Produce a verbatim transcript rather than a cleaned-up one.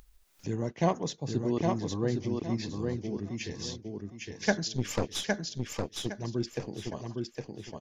There are countless possibilities, countless of arranging pieces of a board of chess. Happens to be false. Happens to be false. Number is definitely fine. Number is definitely fine.